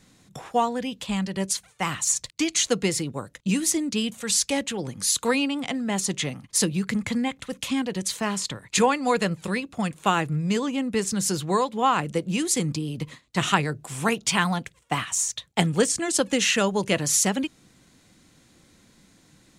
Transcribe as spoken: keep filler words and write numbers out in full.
quality candidates fast. Ditch the busy work. Use Indeed for scheduling, screening, and messaging so you can connect with candidates faster. Join more than three point five million businesses worldwide that use Indeed to hire great talent fast. And listeners of this show will get a seventy